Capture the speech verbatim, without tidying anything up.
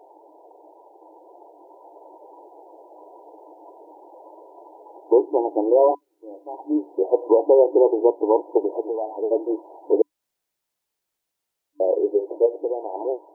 بص انا كان ليا صاحبي بيحب وقتها كده بالظبط برضه بيحب بقى الحاجات دي اذا كان كده معمول